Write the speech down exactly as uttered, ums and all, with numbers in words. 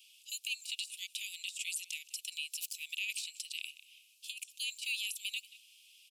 hoping to disrupt how industries adapt to the needs of climate action today. He explained to Yasmina